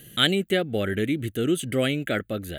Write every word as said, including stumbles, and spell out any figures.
आनी त्या बॉर्डरी भितरूच ड्रॉइंग काडपाक जाय.